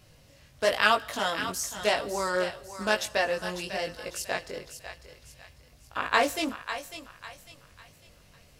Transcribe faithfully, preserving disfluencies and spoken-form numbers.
but outcomes that were much better than we had expected. I think